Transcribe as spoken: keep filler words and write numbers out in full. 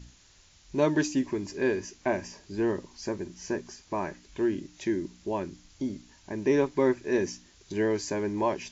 Number sequence is S zero seven six five three two one E, and date of birth is zero seven March